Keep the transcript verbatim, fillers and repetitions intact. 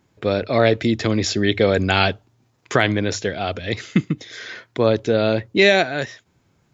but R I P Tony Sirico and not Prime Minister Abe. But uh, yeah,